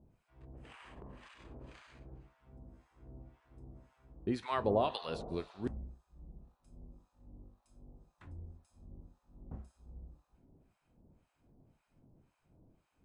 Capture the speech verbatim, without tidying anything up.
These marble obelisks look really